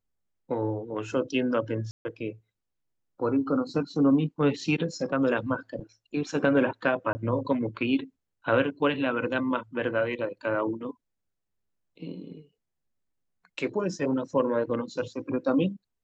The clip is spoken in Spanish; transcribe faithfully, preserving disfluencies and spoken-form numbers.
O, o yo tiendo a pensar que por ir conocerse uno mismo es ir sacando las máscaras, ir sacando las capas, ¿no? Como que ir a ver cuál es la verdad más verdadera de cada uno, eh, que puede ser una forma de conocerse, pero también